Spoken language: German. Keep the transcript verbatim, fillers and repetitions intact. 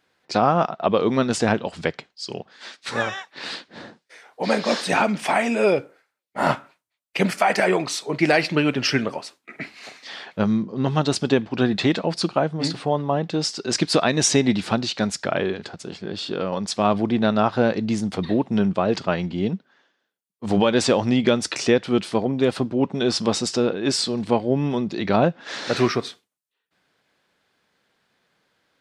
klar, aber irgendwann ist der halt auch weg. So. Ja. Oh mein Gott, sie haben Pfeile. Ah, kämpft weiter, Jungs. Und die Leichen bringen den Schilden raus. Ähm, um nochmal das mit der Brutalität aufzugreifen, was mhm. du vorhin meintest. Es gibt so eine Szene, die fand ich ganz geil tatsächlich. Und zwar, wo die dann nachher in diesen verbotenen Wald reingehen. Wobei das ja auch nie ganz geklärt wird, warum der verboten ist, was es da ist und warum und egal. Naturschutz.